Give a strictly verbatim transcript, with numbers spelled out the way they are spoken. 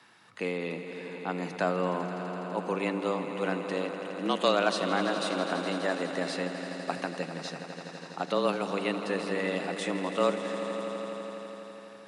que han estado ocurriendo durante no toda la semana, sino también ya desde hace bastantes meses. A todos los oyentes de Acción Motor,